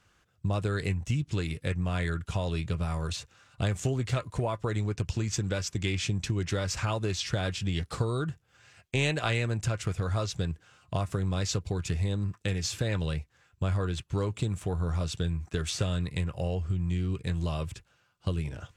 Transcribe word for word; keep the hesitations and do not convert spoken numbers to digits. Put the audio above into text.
mother and deeply admired colleague of ours. I am fully co- cooperating with the police investigation to address how this tragedy occurred, and I am in touch with her husband, offering my support to him and his family. My heart is broken for her husband, their son, and all who knew and loved Helena.